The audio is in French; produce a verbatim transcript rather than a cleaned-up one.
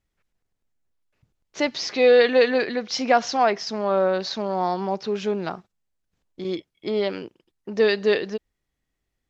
Tu sais, parce que le, le, le petit garçon avec son, euh, son manteau jaune, là, il, il, euh, de, de, de-